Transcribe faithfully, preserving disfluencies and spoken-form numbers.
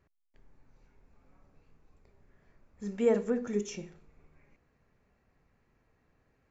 сбер выключи